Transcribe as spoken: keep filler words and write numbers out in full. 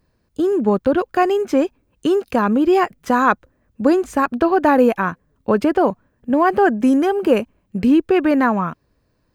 ᱤᱧ ᱵᱚᱛᱚᱨᱚᱜ ᱠᱟᱹᱱᱟᱹᱧ ᱡᱮ ᱤᱧ ᱠᱟᱹᱢᱤ ᱨᱮᱭᱟᱜ ᱪᱟᱯ ᱵᱟᱹᱧ ᱥᱟᱵ ᱫᱚᱦᱚ ᱫᱟᱲᱮᱭᱟᱜᱼᱟ ᱚᱡᱮᱫᱚ ᱱᱚᱶᱟ ᱫᱚ ᱫᱤᱱᱟᱹᱢ ᱜᱮ ᱰᱷᱤᱯ ᱮ ᱵᱮᱱᱟᱣᱟ ᱾